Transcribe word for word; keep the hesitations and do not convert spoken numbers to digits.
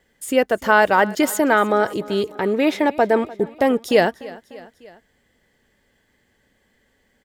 स्य तथा राज्यस्य नाम इति अन्वेषणपदम् उट्टङ्क्य